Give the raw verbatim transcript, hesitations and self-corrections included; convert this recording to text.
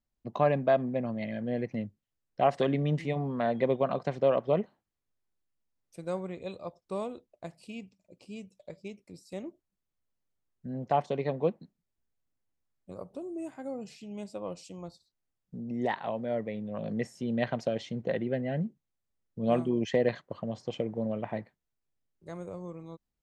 نقارن بقى ما بينهم، يعني ما بين الاثنين. تعرف تقول لي مين فيهم جاب اجوان اكتر في دوري الابطال؟ في دوري الأبطال أكيد أكيد أكيد كريستيانو. مم، تعرف تقول لي كام جول؟ الأبطال مية حاجة وعشرين، مية سبعة وعشرين مثلا. لا، هو مية واربعين. ميسي مية وخمسة وعشرين تقريبا يعني. اه، رونالدو شارخ ب خمستاشر جون ولا حاجه. جامد أوي رونالدو.